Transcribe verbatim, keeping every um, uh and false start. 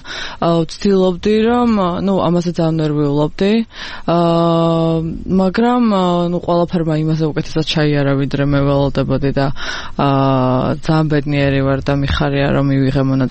ვცდილობდი რომ ნუ ამაზე ძალიან ნერვიულობდი მაგრამ ნუ ყველაფერმა იმაზე უკეთესად ჩაიარა ვიდრე მე ველოდებოდი და ძალიან ბედნიერი ვარ და მიხარია რომ მივიღე